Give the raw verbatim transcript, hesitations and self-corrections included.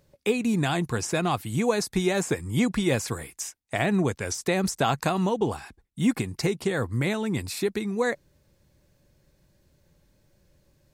eighty-nine percent off U S P S and U P S rates. And with the Stamps dot com mobile app, you can take care of mailing and shipping where